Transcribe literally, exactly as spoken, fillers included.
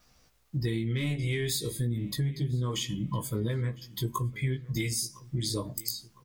They made use of an intuitive notion of a limit to compute these results.